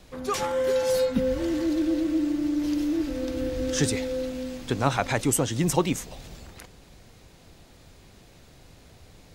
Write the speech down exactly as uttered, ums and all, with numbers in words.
这师姐，这南海派就算是阴曹地府，